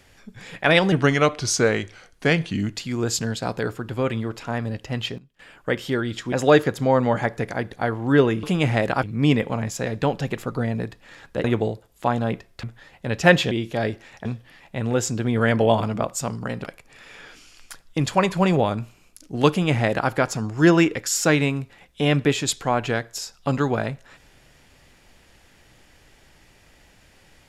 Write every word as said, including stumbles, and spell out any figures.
And I only bring it up to say thank you to you listeners out there for devoting your time and attention right here each week. As life gets more and more hectic, I, I really, looking ahead, I mean it when I say I don't take it for granted that valuable, finite time and attention week I and, and listen to me ramble on about some random thing. In twenty twenty-one, looking ahead, I've got some really exciting, ambitious projects underway.